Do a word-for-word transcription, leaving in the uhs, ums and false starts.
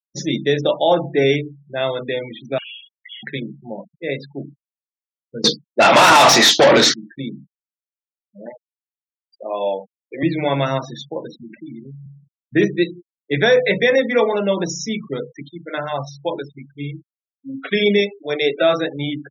See, there's the odd day now and then which is like clean. Come on, yeah, it's cool. Like my house is spotlessly clean. Right? So the reason why my house is spotlessly clean, this, this if if any of you don't want to know the secret to keeping a house spotlessly clean, you clean it when it doesn't need